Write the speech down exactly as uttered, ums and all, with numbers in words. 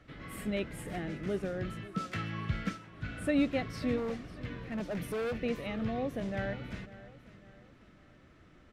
snakes and lizards. So you get to kind of observe these animals and their